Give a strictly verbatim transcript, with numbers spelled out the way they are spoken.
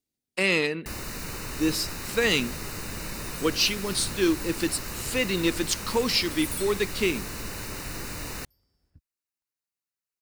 and this thing, what she wants to do, if it's fitting, if it's kosher before the king.